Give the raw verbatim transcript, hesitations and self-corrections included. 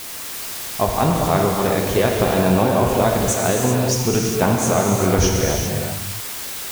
Auf Anfrage wurde erklärt, bei einer Neuauflage des Albums würde die Danksagung gelöscht werden.